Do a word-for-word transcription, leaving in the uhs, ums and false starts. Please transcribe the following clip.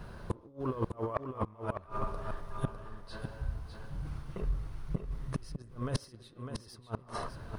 all of our amal. This is the message in this month.